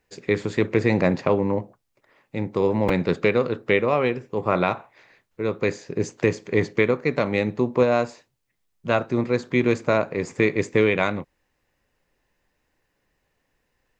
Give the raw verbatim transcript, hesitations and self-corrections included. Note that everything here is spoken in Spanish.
eso siempre se engancha a uno en todo momento. Espero, espero a ver, ojalá, pero pues este, es- espero que también tú puedas darte un respiro esta, este, este verano.